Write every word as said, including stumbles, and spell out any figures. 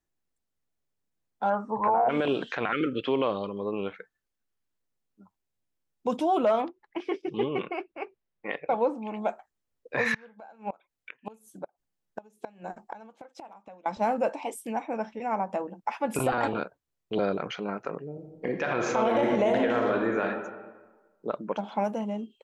كان أصغر. عامل كان عامل بطولة رمضان اللي فات. بطولة. مم. طب اصبر بقى، اصبر بقى المرة. بص بقى، طب استنى، انا ما اتفرجتش على العتاولة عشان انا بدأت احس ان احنا داخلين على عتاولة. احمد لا السقا. لا لا لا، مش انا هتقول يعني انت احمد السقا حمادة جبت كريم هلال. عبد العزيز عادي. لا طب برضه. حمادة هلال.